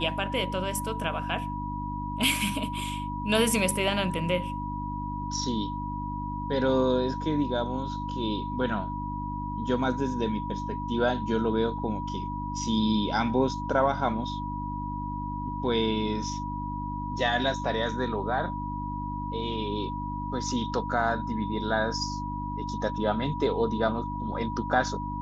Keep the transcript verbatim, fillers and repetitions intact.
y aparte de todo esto, trabajar. No sé si me estoy dando a entender. Sí, pero es que digamos que, bueno, yo más desde mi perspectiva, yo lo veo como que si ambos trabajamos, pues ya las tareas del hogar, eh, pues sí toca dividirlas equitativamente, o digamos como en tu caso,